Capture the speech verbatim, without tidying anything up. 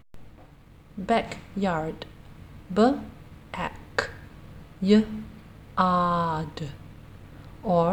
backyard, b a c y a r d, or